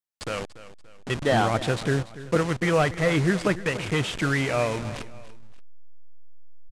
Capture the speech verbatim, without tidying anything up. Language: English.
so in yeah. Rochester. But it would be like, hey, here's like the history of